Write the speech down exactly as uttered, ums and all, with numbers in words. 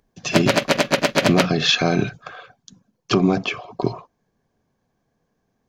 Maréchal Thomas Turgot.